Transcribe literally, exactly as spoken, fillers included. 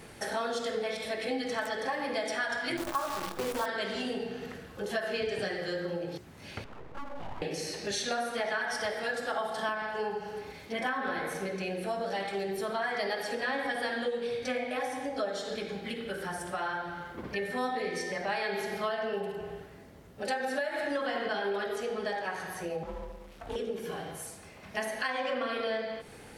Das Frauenstimmrecht verkündet hatte, drang in der Tat blitzartig bis nach Berlin und verfehlte seine Wirkung nicht. Beschloss der Rat der Volksbeauftragten, der damals mit den Vorbereitungen zur Wahl der Nationalversammlung der ersten Deutschen Republik befasst war, dem Vorbild der Bayern zu folgen und am zwölften November neunzehnhundertachtzehn ebenfalls das allgemeine